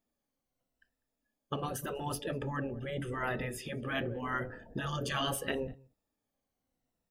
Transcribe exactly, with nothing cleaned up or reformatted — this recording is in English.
Amongst the most important breed varieties he bred were Little Joss and